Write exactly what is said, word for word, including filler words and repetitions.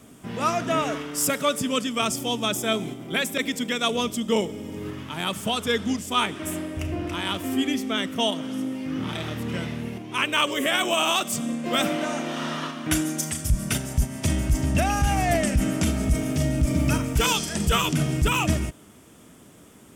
Well done. Second Timothy verse four, verse seven. Let's take it together. One to go. I have fought a good fight. I have finished my course. I have kept. And now we hear what? Well, hey! Jump, jump, jump.